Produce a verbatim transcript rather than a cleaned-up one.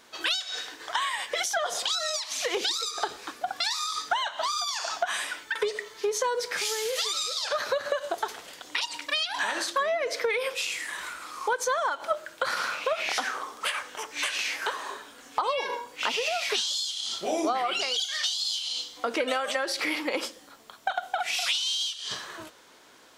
He sounds crazy. he, he sounds crazy. Ice cream. Ice cream. Hi, ice cream. What's up? Oh, I think that's good. Whoa, okay. Okay, no, no screaming.